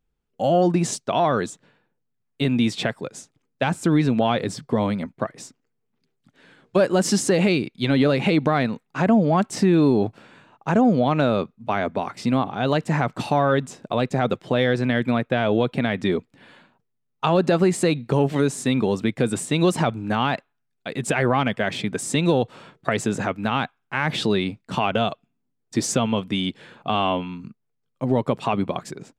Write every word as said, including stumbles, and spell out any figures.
all these stars in these checklists. That's the reason why it's growing in price. But let's just say, hey, you know, you're like, hey, Brian, I don't want to, I don't want to buy a box. You know, I like to have cards. I like to have the players and everything like that. What can I do? I would definitely say go for the singles, because the singles have not, it's ironic actually, the single prices have not actually caught up to some of the um, World Cup hobby boxes.